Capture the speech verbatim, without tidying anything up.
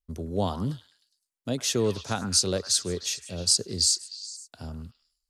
Number one, make sure the pattern select switch uh, is um,